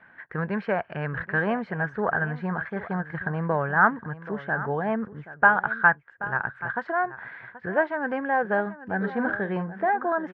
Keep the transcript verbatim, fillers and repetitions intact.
אתם יודעים שמחקרים שנעשו על אנשים הכי הכי מצליחנים בעולם, מצאו שהגורם מספר אחת להצלחה שלהם, זה זה שהם יודעים לעזר באנשים אחרים. זה הגורם